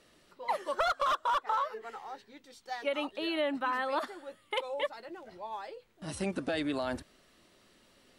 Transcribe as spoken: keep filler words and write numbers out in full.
Cool. Okay, I'm going to ask you to stand Getting up. Getting eaten by a lot. With goals. I don't know why. I think the baby lion.